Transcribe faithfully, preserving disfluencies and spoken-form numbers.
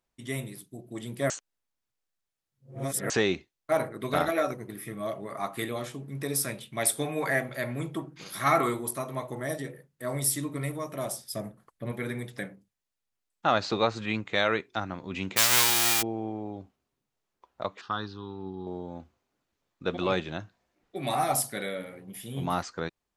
James, com, com o Jim Carrey. Nossa, Sei. cara, eu dou Tá. gargalhada com aquele filme. Eu- Aquele eu acho interessante. Mas como é, é muito raro eu gostar de uma comédia, é um estilo que eu nem vou atrás, sabe? Pra não perder muito tempo. Ah, mas tu gosta de Jim Carrey. Ah, não. O Jim Carrey é o. É o que faz o. O Debiloid, né? O Máscara, O enfim. Máscara.